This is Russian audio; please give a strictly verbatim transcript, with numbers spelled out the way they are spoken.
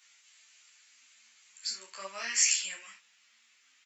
звуковая схема